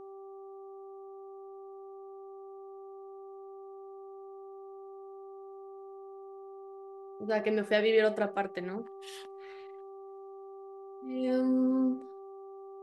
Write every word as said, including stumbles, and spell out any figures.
O sea, que me fui a vivir a otra parte, ¿no? Um...